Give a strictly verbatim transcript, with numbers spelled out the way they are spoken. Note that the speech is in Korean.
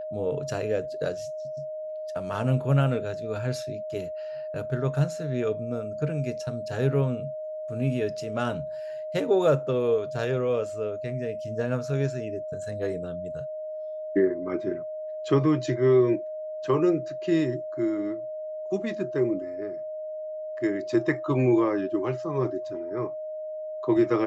뭐 자기가 많은 권한을 가지고 할 수 있게 별로 간섭이 없는 그런 게 참 자유로운 분위기였지만 해고가 또 자유로워서 굉장히 긴장감 속에서 일했던 생각이 납니다. 예, 맞아요. 저도 지금 저는 특히 그 코비드 때문에 그 재택근무가 요즘 활성화됐잖아요. 거기다가